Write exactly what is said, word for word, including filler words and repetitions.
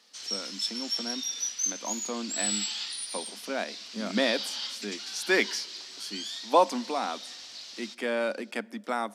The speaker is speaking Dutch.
Een single van hem met Antoon en Vogelvrij. Ja. Met Styx. Styx. Precies. Wat een plaat. Ik, uh, ik heb die plaat